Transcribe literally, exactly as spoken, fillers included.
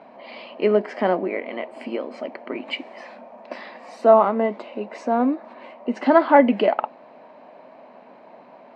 it looks kind of weird and it feels like brie cheese. So I'm going to take some. It's kind of hard to get